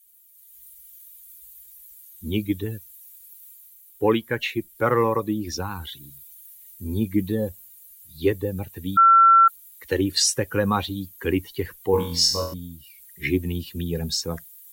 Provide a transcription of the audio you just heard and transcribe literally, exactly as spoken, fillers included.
Nikde polikači perlorodých září, nikde jede mrtvý, který vztekle maří klid těch polí svatých, živných mírem svat.